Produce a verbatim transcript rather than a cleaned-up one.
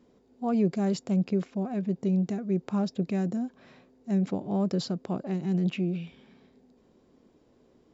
all you guys, thank you for everything that we passed together and for all the support and energy.